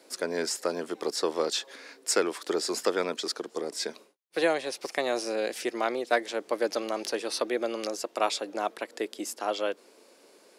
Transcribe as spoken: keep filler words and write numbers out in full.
Nie jest w stanie wypracować celów, które są stawiane przez korporacje. Spodziewam się spotkania z firmami, tak, że powiedzą nam coś o sobie, będą nas zapraszać na praktyki, staże.